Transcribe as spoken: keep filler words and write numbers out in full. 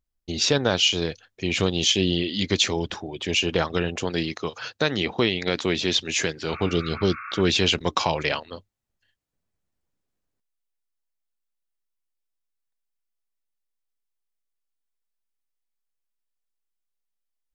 你现在是，比如说你是一一个囚徒，就是两个人中的一个，那你会应该做一些什么选择，或者你会做一些什么考量呢？